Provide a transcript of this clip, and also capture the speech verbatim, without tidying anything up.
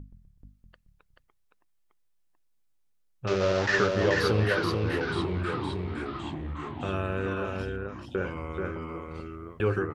呃，是比较松弛，松弛，松弛，呃，对对，就是